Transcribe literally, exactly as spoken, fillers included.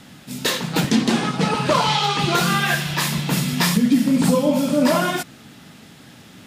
To keep them soldiers alive.